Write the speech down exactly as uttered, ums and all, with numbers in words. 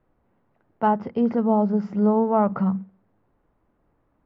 But it was slow work.